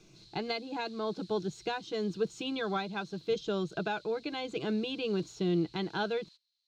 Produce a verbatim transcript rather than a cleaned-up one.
and that he had multiple discussions with senior White House officials about organizing a meeting with Sun and other